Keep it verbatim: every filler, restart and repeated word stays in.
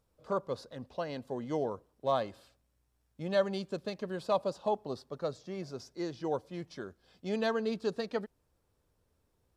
purpose and plan for your life. You never need to think of yourself as hopeless because Jesus is your future. You never need to think of